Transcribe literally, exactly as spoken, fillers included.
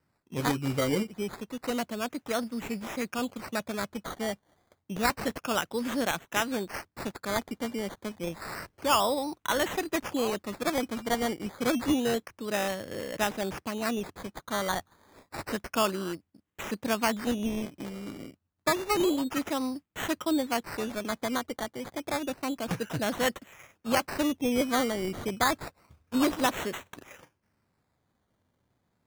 Jednym zdaniem? W Instytucie Matematyki odbył się dzisiaj konkurs matematyczny dla przedszkolaków, Żyrawka, więc przedszkolaki pewnie pewnie śpią, ale serdecznie je pozdrawiam, pozdrawiam ich rodziny, które razem z paniami z przedszkola, z przedszkoli przyprowadzili i pozwolili dzieciom przekonywać się, że matematyka to jest naprawdę fantastyczna rzecz i absolutnie nie wolno jej się bać i jest dla wszystkich.